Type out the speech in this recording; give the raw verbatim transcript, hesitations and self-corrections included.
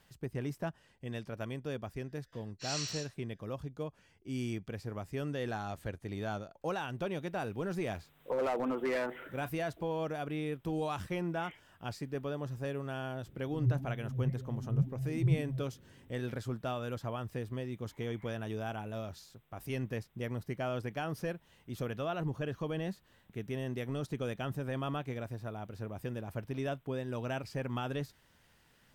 especialista en el tratamiento de pacientes con cáncer ginecológico y preservación de la fertilidad. Hola, Antonio, ¿qué tal? Buenos días. Hola, buenos días. Gracias por abrir tu agenda, así te podemos hacer unas preguntas para que nos cuentes cómo son los procedimientos, el resultado de los avances médicos que hoy pueden ayudar a los pacientes diagnosticados de cáncer y sobre todo a las mujeres jóvenes que tienen diagnóstico de cáncer de mama, que gracias a la preservación de la fertilidad pueden lograr ser madres.